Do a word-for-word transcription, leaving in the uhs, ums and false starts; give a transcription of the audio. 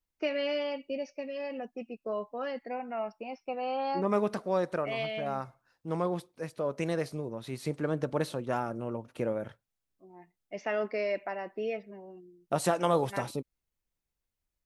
que ver, tienes que ver lo típico, Juego de Tronos, tienes que ver... No me gusta Juego de Tronos, o eh, sea, no me gusta esto, tiene desnudos y simplemente por eso ya no lo quiero ver. bueno, es algo que para ti es un- O sea, no me gusta. una... sí.